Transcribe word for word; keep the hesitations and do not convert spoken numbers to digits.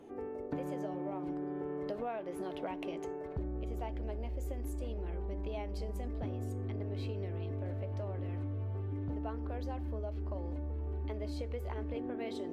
This is all wrong. The world is not racket. It is like a magnificent steamer with the engines in place and the machinery in perfect order. The bunkers are full of coal, and the ship is amply provisioned